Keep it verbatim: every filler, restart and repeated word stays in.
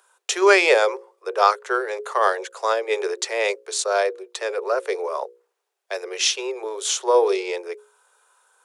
two a m, the doctor and Carnes climb into the tank beside Lieutenant Leffingwell, and the machine moves slowly into the